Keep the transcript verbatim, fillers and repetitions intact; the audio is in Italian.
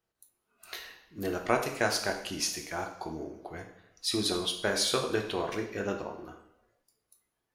Nella pratica scacchistica, comunque, si usano spesso le torri e la donna.